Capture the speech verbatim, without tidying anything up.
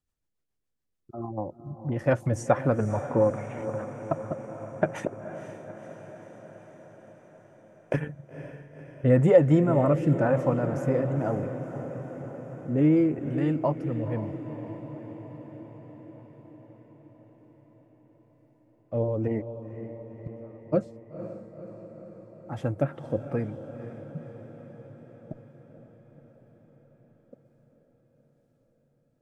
اه، بيخاف من السحلب المكار. هي دي قديمة، معرفش انت عارفها ولا لا، بس هي قديمة قوي. ليه ليه القطر مهم؟ اه، ليه؟ بس عشان تحته خطين.